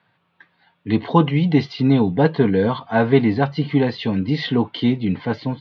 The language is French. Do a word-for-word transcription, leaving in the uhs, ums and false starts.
Les produits destinés aux bateleurs avaient les articulations disloquées d'une façon spéciale.